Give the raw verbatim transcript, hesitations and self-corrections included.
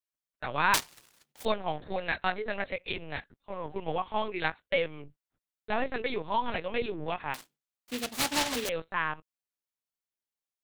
แต่ว่าคนของคุณอะตอนที่ฉันมาเช็คอินอะคนของคุณบอกว่าห้องดีลักซ์เต็มแล้วให้ฉันไปอยู่ห้องอะไรก็ไม่รู้อะค่ะคือสภาพห้องมันเลวทราม